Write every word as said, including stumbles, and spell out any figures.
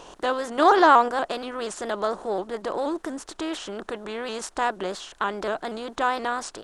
There was no longer any reasonable hope that the old constitution could be re-established under a new dynasty.